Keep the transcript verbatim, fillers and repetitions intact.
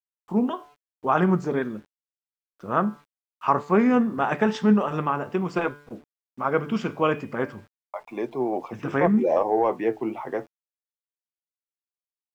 مفرومه وعليه موتزاريلا، تمام؟ حرفيا ما اكلش منه الا معلقتين وسابه، ما عجبتوش الكواليتي بتاعتهم. اكلته خفيفه، لا هو بياكل حاجات